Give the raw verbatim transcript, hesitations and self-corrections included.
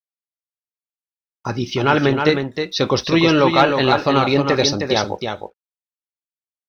Adicionalmente, se construye un local en la zona oriente de Santiago.